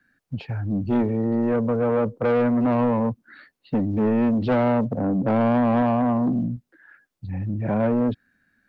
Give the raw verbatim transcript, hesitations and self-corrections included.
Janjiviya Bhagavat Premno Shindija Pradam Jaya